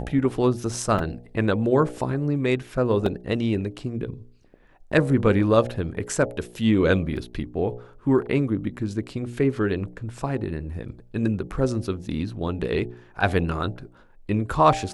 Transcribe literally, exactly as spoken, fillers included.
beautiful as the sun, and a more finely made fellow than any in the kingdom. Everybody loved him, except a few envious people, who were angry because the king favored and confided in him. And in the presence of these, one day, Avenant incautiously